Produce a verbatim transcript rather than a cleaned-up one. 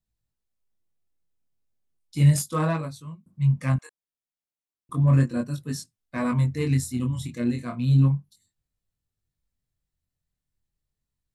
Tienes toda la razón, me encanta cómo retratas, pues, claramente el estilo musical de Camilo.